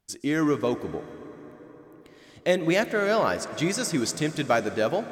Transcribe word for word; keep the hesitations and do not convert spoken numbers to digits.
It's irrevocable. And we have to realize, Jesus, he was tempted by the devil.